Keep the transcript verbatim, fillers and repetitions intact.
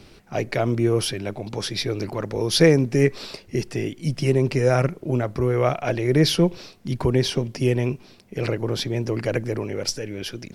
hay cambios en la composición del cuerpo docente este, y tienen que dar una prueba al egreso y con eso obtienen el reconocimiento del carácter universitario de su título.